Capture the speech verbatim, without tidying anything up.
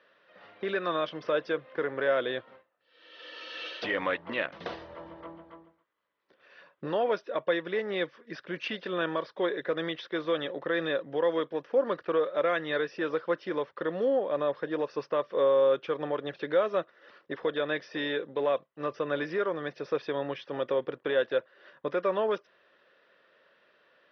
или на нашем сайте Крым Реалии. Тема дня. Новость о появлении в исключительной морской экономической зоне Украины буровой платформы, которую ранее Россия захватила в Крыму, она входила в состав э, Черноморнефтегаза и в ходе аннексии была национализирована вместе со всем имуществом этого предприятия. Вот эта новость